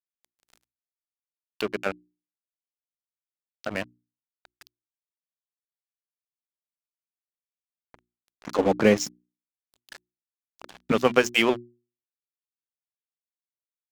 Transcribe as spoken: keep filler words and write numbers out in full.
¿Tú qué tal? También. ¿Cómo crees? ¿No son festivos?